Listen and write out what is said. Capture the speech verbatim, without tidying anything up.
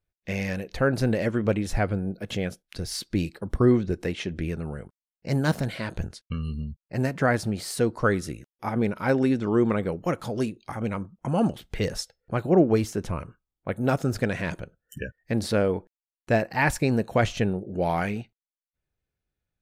And it turns into everybody's having a chance to speak or prove that they should be in the room. And nothing happens. Mm-hmm. And that drives me so crazy. I mean, I leave the room and I go, what a complete, I mean, I'm I'm almost pissed. Like, what a waste of time. Like, nothing's going to happen. Yeah. And so that asking the question why